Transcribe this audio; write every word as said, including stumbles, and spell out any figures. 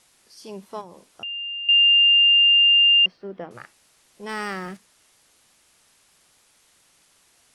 信奉呃耶稣的嘛。那